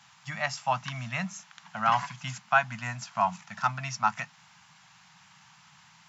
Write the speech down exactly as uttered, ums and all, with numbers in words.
U S forty millions, around fifty-five billions from the company's market.